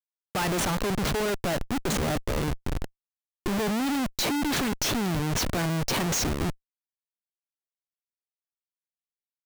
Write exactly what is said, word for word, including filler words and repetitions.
by this author before, but I just loved it. We're meeting two different teens from Tennessee.